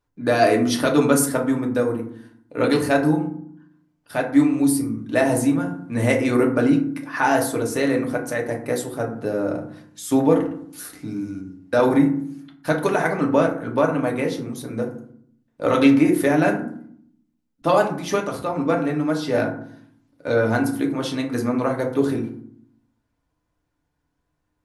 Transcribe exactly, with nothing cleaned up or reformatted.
ده مش خدهم بس، خد بيهم الدوري. الراجل خدهم، خد بيهم موسم لا هزيمة، نهائي يوروبا ليج، حقق الثلاثية لأنه خد ساعتها الكاس وخد آه، السوبر في الدوري. خد كل حاجة من البايرن. البايرن ما جاش الموسم ده، الراجل جه فعلا. طبعا دي شوية أخطاء من البايرن لأنه ماشية آه، هانز فليك، ماشي نجلزمان، راح جاب توخيل.